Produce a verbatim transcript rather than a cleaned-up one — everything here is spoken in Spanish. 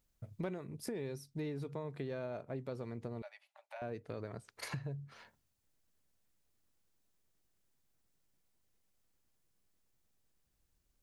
Bueno, sí, es- y supongo que ya ahí vas aumentando la dificultad y todo lo demás.